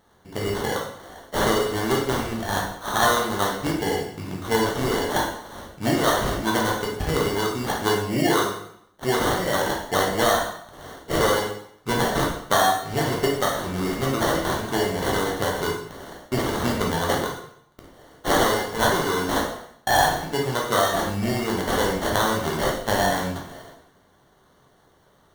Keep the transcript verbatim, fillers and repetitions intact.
paper. So if you're looking at hiring more people, you can close deals. You guys are going to have to pay or at least reward for sales going well. So the next factor, here's a big factor to it, number six is going in the sales process, is to keep them motivated. So in other words, as people come across new and exciting challenges, and